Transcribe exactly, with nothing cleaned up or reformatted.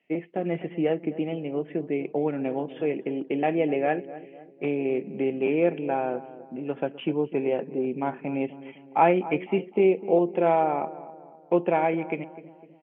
esta necesidad que tiene el negocio de, o bueno, negocio, el, el, el área legal, eh, de leer las, los archivos de, de imágenes. Hay, existe otra, otra área que